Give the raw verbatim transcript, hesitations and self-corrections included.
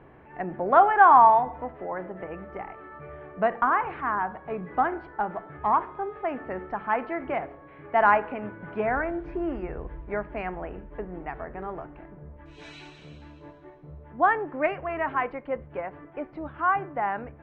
and blow it all before the big day. But I have a bunch of awesome places to hide your gifts that I can guarantee you your family is never going to look in. One great way to hide your kids' gifts is to hide them